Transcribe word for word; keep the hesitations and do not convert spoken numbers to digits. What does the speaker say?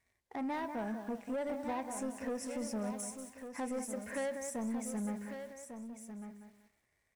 Anapa, like the other Black Sea coast resorts, has a superb sunny summer.